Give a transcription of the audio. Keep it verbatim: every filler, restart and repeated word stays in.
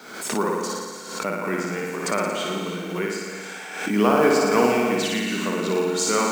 throat. Kind of crazy name for a time machine, but anyways. Eli is knowing his future from his older self.